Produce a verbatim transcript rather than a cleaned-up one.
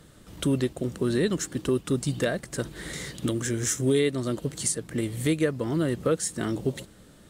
tout décomposer, donc je suis plutôt autodidacte. Donc je jouais dans un groupe qui s'appelait Vegaband à l'époque, c'était un groupe